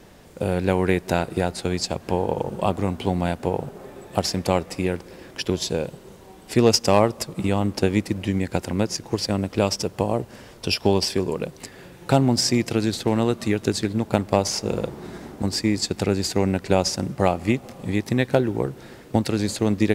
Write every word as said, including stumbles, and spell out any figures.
Laureta Jacović apo Agron Plumaj apo arsimtarë të tjerë, kështu që fillestartë janë të vitit dy mijë e katërmbëdhjetë, sikur se janë në klasë të parë të shkollës fillore. Kanë mundësi të regjistrohen edhe të tjerë të cilët nuk kanë pas mundësi që të regjistrohen në klasën pra vit, vitin e kaluar, mund të regjistrohen direkt